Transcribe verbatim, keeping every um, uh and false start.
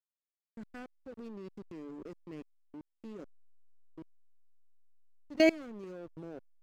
Perhaps what we need to do is make them feel. Today on the Old Mole,